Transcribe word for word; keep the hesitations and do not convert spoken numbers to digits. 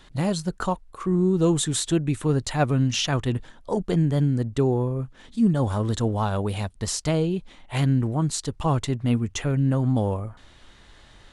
And as the cock crew, those who stood before the tavern shouted, "Open then the door, you know how little while we have to stay, and once departed may return no more."